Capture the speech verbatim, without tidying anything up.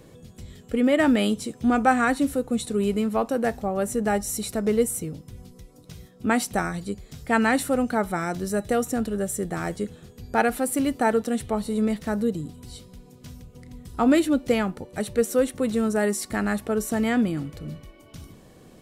Primeiramente, uma barragem foi construída em volta da qual a cidade se estabeleceu. Mais tarde, canais foram cavados até o centro da cidade para facilitar o transporte de mercadorias. Ao mesmo tempo, as pessoas podiam usar esses canais para o saneamento.